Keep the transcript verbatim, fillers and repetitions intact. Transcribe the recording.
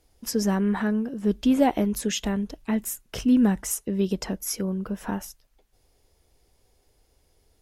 Zusammenhang wird dieser Endzustand als Klimaxvegetation gefasst.